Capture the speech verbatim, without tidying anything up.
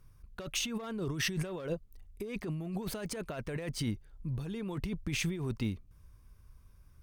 कक्षीवान ऋषीजवळ एक मुंगसाच्या कातड्याची भली मोठी पिशवी होती.